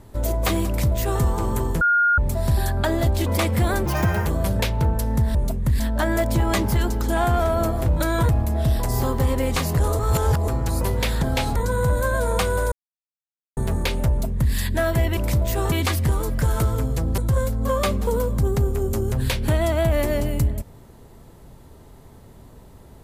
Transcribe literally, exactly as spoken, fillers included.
Take control. I'll let you take control. I'll let you in too close. uh, So baby, just ghost. uh, Now baby, control. You just go, go. Hey.